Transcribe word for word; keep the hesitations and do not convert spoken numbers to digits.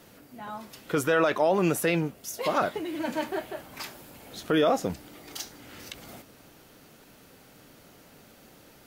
No. Because they're like all in the same spot. It's pretty awesome.